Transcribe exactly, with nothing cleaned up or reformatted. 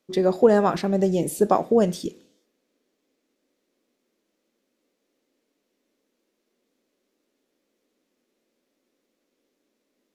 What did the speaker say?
这个互联网上面的隐私保护问题。